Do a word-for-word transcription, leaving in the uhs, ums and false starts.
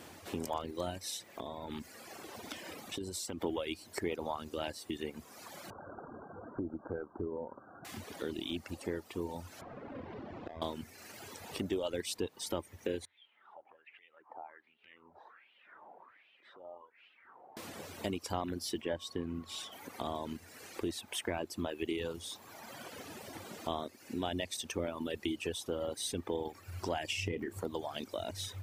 making wine glass, um, which is a simple way you can create a wine glass using the E P curve tool or the E P curve tool. Um, you can do other st stuff with this, such as create like tires and things. So, any comments, suggestions, um, please subscribe to my videos. Uh, my next tutorial might be just a simple glass shader for the wine glass.